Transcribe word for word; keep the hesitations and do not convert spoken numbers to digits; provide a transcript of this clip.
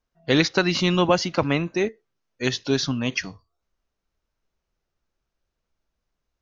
Él está diciendo básicamente: esto es un hecho.